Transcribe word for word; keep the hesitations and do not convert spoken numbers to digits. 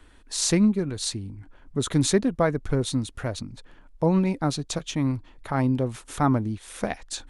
Singular scene was considered by the persons present only as a touching kind of family fete,